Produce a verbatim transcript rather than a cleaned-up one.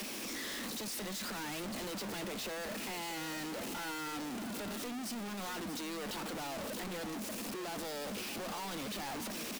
just finished crying, and they took my picture, and um, but the things you weren't allowed to do or talk about, and your level were all in your chest.